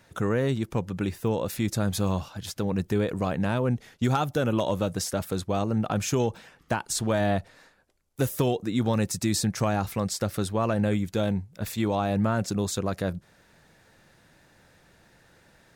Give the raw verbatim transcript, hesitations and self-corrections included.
career, you've probably thought a few times, oh, I just don't want to do it right now. And you have done a lot of other stuff as well. And I'm sure that's where the thought that you wanted to do some triathlon stuff as well. I know you've done a few Ironmans and also like a